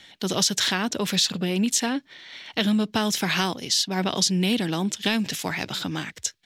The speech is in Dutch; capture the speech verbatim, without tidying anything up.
dat als het gaat over Srebrenica er een bepaald verhaal is waar we als Nederland ruimte voor hebben gemaakt.